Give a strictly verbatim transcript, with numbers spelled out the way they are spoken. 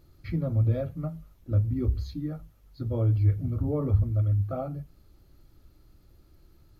In medicina moderna la biopsia svolge un ruolo fondamentale